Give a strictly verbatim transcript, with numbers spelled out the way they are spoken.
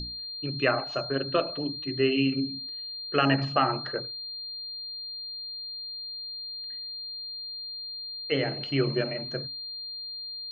in piazza, aperto a tutti, dei Planet Funk. E anch'io ovviamente